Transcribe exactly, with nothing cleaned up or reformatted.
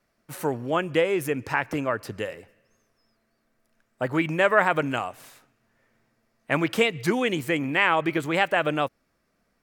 for one day is impacting our today. Like we never have enough. And we can't do anything now because we have to have enough